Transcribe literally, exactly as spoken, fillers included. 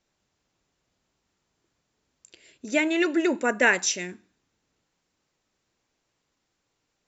я не люблю подачи